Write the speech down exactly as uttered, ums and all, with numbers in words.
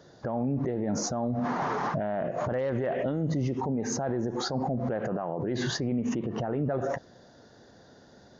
Então, intervenção é, prévia antes de começar a execução completa da obra. Isso significa que, além dela ficar